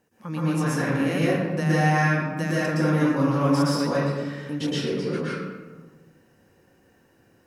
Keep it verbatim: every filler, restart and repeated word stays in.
ami még hozzám ér, de, de, de nem gondolom azt, hogy nincs kritikus.